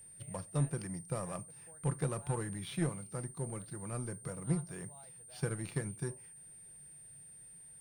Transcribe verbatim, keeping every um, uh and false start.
bastante limitada, porque la prohibición, tal y como el tribunal le permite ser vigente,